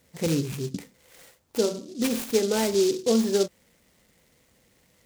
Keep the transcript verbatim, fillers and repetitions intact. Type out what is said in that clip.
krížik. To by ste mali ozdobať